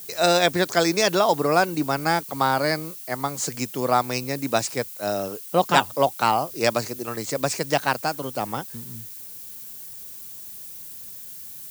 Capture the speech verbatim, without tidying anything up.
uh, episode kali ini adalah obrolan di mana kemarin emang segitu ramainya di basket uh, lokal. Ya, lokal, ya basket Indonesia, basket Jakarta terutama. Mm-hmm.